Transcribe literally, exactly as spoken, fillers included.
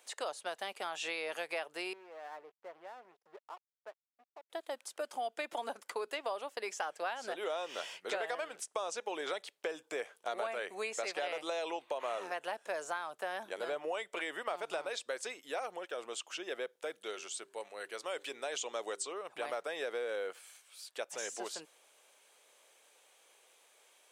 En tout cas, ce matin, quand j'ai regardé à l'extérieur, je me suis dit, ah, ben, peut-être un petit peu trompé pour notre côté. Bonjour, Félix-Antoine. Salut, Anne. Mais j'avais quand même une petite pensée pour les gens qui pelletaient à matin. Oui, oui, c'est vrai. Parce qu'il y avait de l'air lourd pas mal. Il y avait de l'air pesante, hein? Il y en avait moins que prévu, mais en fait, mm-hmm. la neige, ben, tu sais, hier, moi, quand je me suis couché, il y avait peut-être, de, je sais pas, moi, quasiment un pied de neige sur ma voiture. Puis ouais. un matin, il y avait quatre à cinq pouces.